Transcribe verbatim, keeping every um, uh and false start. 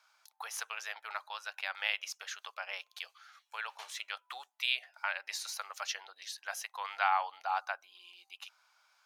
Questa per esempio è una cosa che a me è dispiaciuto parecchio, poi lo consiglio a tutti. Adesso stanno facendo la seconda ondata di, di